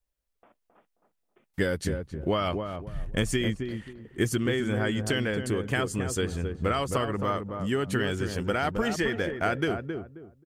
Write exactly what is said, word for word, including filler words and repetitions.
Gotcha. Gotcha. Wow. wow. And see, and see it's amazing how you turn that into a counseling session. But I was talking about your transition. But I appreciate that. I do.